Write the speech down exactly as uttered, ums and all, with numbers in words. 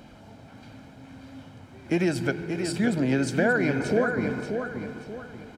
It is, it is excuse me, it is very important